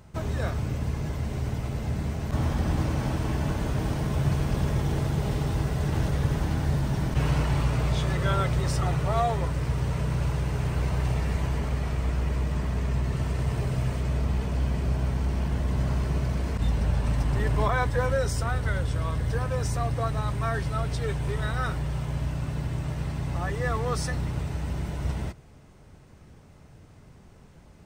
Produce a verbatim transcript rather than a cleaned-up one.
Chegando aqui em São Paulo. E bora atravessar, hein, meu jovem? Atravessar o tal da Marginal Tietê, né? Aí é osso, hein?